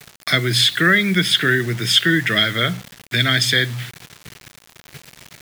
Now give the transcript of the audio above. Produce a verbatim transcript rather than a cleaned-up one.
I was screwing the screw with the screwdriver. Then I said,